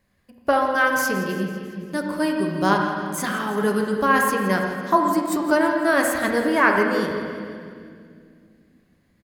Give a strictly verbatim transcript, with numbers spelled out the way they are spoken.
ꯑꯄꯤꯛꯄ ꯑꯉꯥꯡꯁꯤꯡꯒꯤꯅꯤ꯫ ꯅꯈꯣꯏꯒꯨꯝꯕ ꯆꯥꯎꯔꯕ ꯅꯨꯄꯥꯁꯤꯡꯅ ꯍꯧꯖꯤꯛꯁꯨ ꯀꯔꯝꯅ ꯁꯥꯟꯅꯕ ꯌꯥꯒꯅꯤ?